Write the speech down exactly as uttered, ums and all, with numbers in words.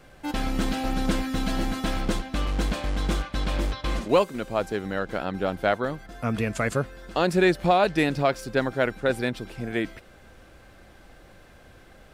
Welcome to Pod Save America. I'm John Favreau. I'm Dan Pfeiffer. On today's pod, Dan talks to Democratic presidential candidate